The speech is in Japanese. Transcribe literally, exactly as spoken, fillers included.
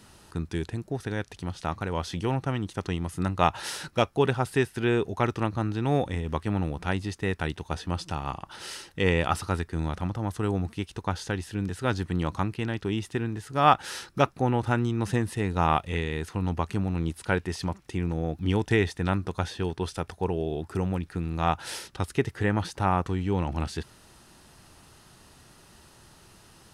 君という転校生がやってきました。彼は修行のために来たと言います。なんか学校で発生するオカルトな感じの、えー、化け物を退治してたりとかしました。えー、朝風君はたまたまそれを目撃とかしたりするんですが、自分には関係ないと言い捨てるんですが、学校の担任の先生が、えー、その化け物に疲れてしまっているのを身を挺して何とかしようとしたところを黒森君が助けてくれましたというようなお話です。